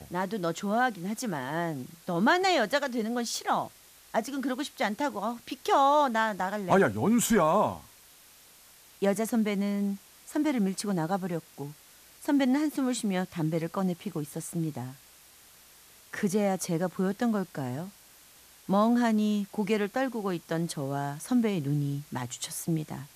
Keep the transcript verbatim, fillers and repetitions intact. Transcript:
나도 너 좋아하긴 하지만 너만의 여자가 되는 건 싫어. 아직은 그러고 싶지 않다고. 아, 비켜. 나 나갈래. 아, 야, 연수야. 여자 선배는 선배를 밀치고 나가버렸고 선배는 한숨을 쉬며 담배를 꺼내 피고 있었습니다. 그제야 제가 보였던 걸까요? 멍하니 고개를 떨구고 있던 저와 선배의 눈이 마주쳤습니다.